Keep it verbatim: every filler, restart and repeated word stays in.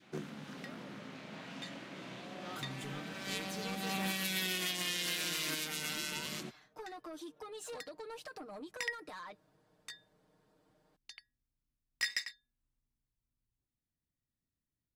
この子引っ込みし男の人と飲み会なんてあ